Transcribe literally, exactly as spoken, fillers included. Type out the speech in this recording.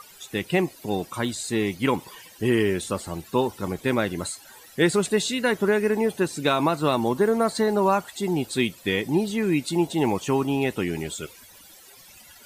そして憲法改正議論、えー、須田さんと深めてまいります。えー、そしてしちじ台取り上げるニュースですが、まずはモデルナ製のワクチンについてにじゅういちにちにも承認へというニュース。